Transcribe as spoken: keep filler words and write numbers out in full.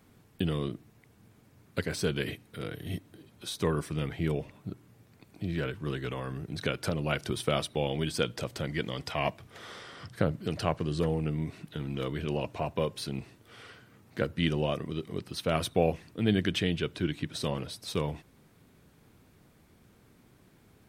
you know, like I said, they, uh, he, the starter for them, Heel, he's got a really good arm. He's got a ton of life to his fastball, and we just had a tough time getting on top, kind of on top of the zone, and, and uh, we hit a lot of pop-ups and got beat a lot with with his fastball. And then a good changeup, too, to keep us honest. So